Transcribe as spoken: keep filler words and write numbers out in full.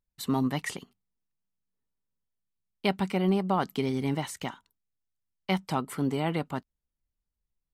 som omväxling. Jag packade ner badgrejer i en väska. Ett tag funderade jag på att